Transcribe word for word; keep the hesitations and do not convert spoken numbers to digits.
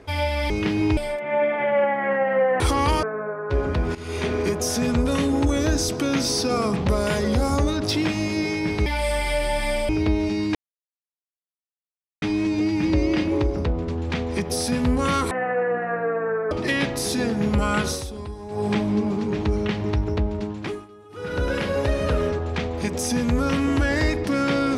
It's in the whispers of biology. It's in my, it's in my soul. It's in the